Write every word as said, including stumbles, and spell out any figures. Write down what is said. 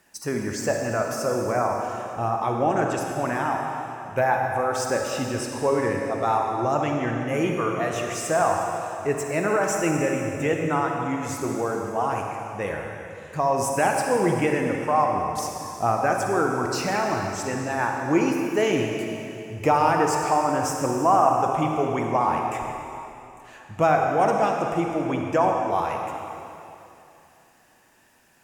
Too, you're setting it up so well. Uh, I want to just point out that verse that she just quoted about loving your neighbor as yourself. It's interesting that he did not use the word like there, because that's where we get into problems. Uh, that's where we're challenged in that we think God is calling us to love the people we like. But what about the people we don't like?